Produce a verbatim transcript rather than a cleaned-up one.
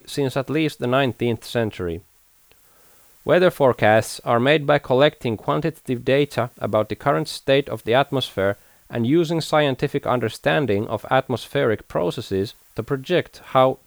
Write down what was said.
since at least the nineteenth century. Weather forecasts are made by collecting quantitative data about the current state of the atmosphere and using scientific understanding of atmospheric processes to project how